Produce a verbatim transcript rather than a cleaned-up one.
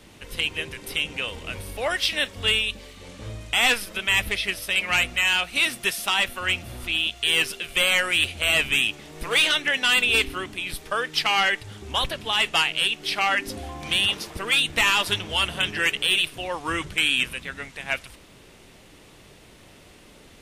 to take them to tingle. Unfortunately, as the Mapfish is saying right now, his deciphering fee is very heavy. three hundred ninety-eight rupees per chart, multiplied by eight charts, means three thousand one hundred eighty-four rupees that you're going to have to